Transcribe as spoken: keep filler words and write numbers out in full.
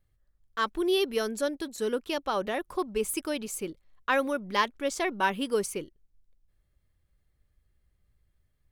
আপুনি এই ব্যঞ্জনটোত জলকীয়া পাউডাৰ খুব বেছিকৈ দিছিল আৰু মোৰ ব্লাড প্ৰেছাৰ বাঢ়ি গৈছিল।